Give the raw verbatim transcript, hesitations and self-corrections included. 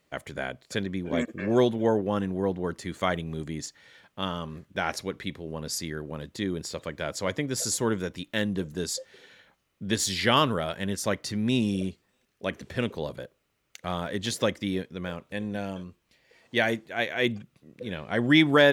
after that. Tend to be like World War One and World War Two fighting movies. Um, that's what people want to see or want to do and stuff like that. So I think this is sort of at the end of this this genre, and it's like, to me, like the pinnacle of it. Uh, it just like the the amount. And um, yeah, I, I I you know I reread